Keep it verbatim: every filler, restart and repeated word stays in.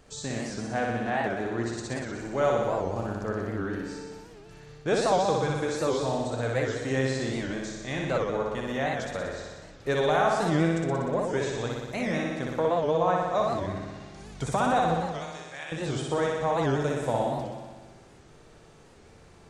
sense and having an additive that reaches temperatures well above one hundred thirty degrees. This also benefits those homes that have H V A C units and ductwork in the attic space. It allows the unit to work more efficiently and can prolong the life of the unit. To find out more about the advantages of sprayed polyurethane foam,